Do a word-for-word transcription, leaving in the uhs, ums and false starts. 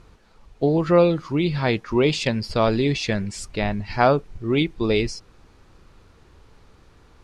Oral rehydration solutions can help replace